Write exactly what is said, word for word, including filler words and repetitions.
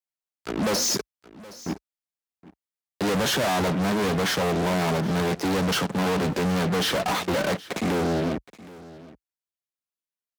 بس يا باشا على دماغي يا باشا، والله على دماغي، تيجي يا باشا تنور الدنيا يا باشا، احلى اكل و...